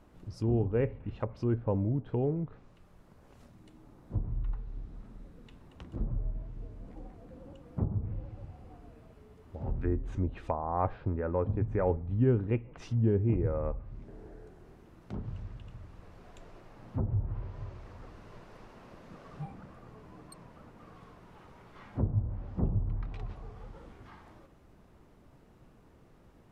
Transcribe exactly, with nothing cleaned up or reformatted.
so recht. Ich habe so die Vermutung, oh, willst du mich verarschen? Der läuft jetzt ja auch direkt hierher.